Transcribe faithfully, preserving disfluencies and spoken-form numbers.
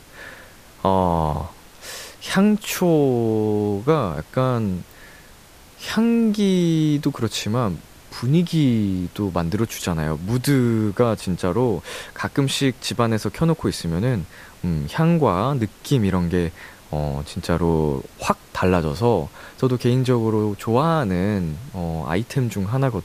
어, 향초가 약간 향기도 그렇지만 분위기도 만들어주잖아요. 무드가 진짜로 가끔씩 집안에서 켜놓고 있으면은 음, 향과 느낌 이런 게 어, 진짜로 확 달라져서 저도 개인적으로 좋아하는 어, 아이템 중 하나거든요.